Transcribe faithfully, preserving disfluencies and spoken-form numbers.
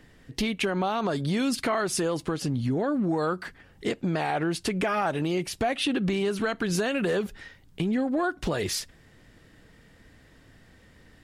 Teacher Mama, used car salesperson, your work, it matters to God, and He expects you to be His representative in your workplace.